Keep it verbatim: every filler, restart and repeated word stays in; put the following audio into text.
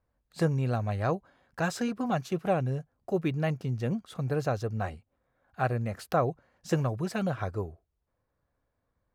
जोंनि लामायाव गासैबो मानसिफ्रानो क'विड नाइनटिनजों सन्देरजाजोबनाय आरो नेक्स्टआव जोंनावबो जानो हागौ।